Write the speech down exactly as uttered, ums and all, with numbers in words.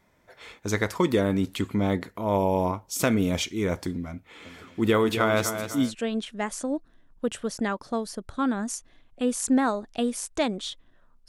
ezeket hogy jelenítjük meg a személyes életünkben. Ugye, hogyha ezt így... Strange vessel, which was now close upon us, a smell, a stench,